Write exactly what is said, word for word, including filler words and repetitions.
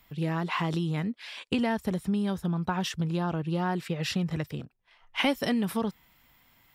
ريال حالياً إلى ثلاثمئة وثمانية عشر مليار ريال في عشرين ثلاثين، حيث أن فرص